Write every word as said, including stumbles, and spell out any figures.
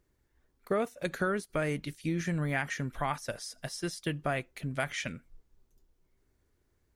Growth occurs by a diffusion reaction process assisted by convection.